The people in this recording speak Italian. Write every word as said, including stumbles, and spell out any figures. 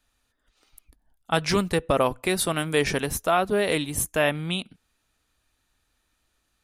Aggiunte barocche sono invece le statue e gli stemmi